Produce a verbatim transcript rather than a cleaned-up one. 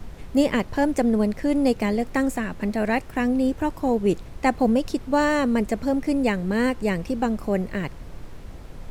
นี่อาจเพิ่มจำนวนขึ้นในการเลือกตั้งสหพันธรัฐครั้งนี้เพราะโควิดแต่ผมไม่คิดว่ามันจะเพิ่มขึ้นอย่างมากอย่างที่บางคนอาจ